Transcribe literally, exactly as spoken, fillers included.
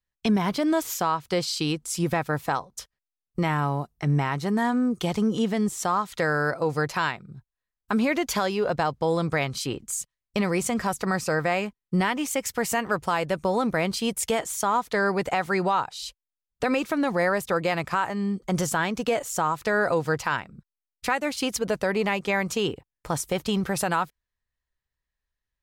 Imagine the softest sheets you've ever felt. Now, imagine them getting even softer over time. I'm here to tell you about Boll and Branch sheets. In a recent customer survey, ninety-six percent replied that Boll and Branch sheets get softer with every wash. They're made from the rarest organic cotton and designed to get softer over time. Try their sheets with a thirty-night guarantee, plus fifteen percent off.